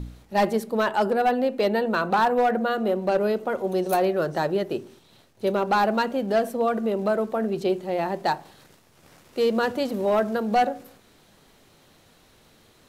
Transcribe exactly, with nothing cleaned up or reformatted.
રાજેશ કુમાર અગ્રવાલની પેનલમાં બાર વોર્ડમાં મેમ્બરોએ પણ ઉમેદવારી નોંધાવી હતી, જેમાં બારમાંથી દસ વોર્ડ મેમ્બરો પણ વિજયી થયા હતા। તેમાંથી જ વોર્ડ નંબર